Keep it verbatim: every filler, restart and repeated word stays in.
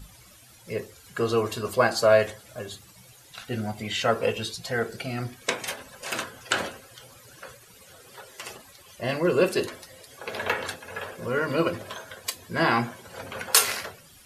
it goes over to the flat side. I just didn't want these sharp edges to tear up the cam. And we're lifted. We're moving. Now,